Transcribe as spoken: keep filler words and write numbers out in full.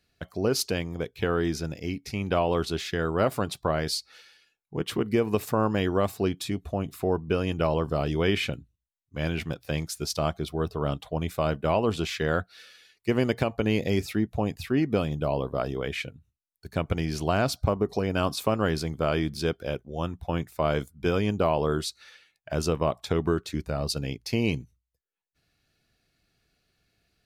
listing that carries an eighteen dollars a share reference price, which would give the firm a roughly two point four billion dollars valuation. Management thinks the stock is worth around twenty-five dollars a share, giving the company a three point three billion dollars valuation. The company's last publicly announced fundraising valued Zip at one point five billion dollars as of October two thousand eighteen.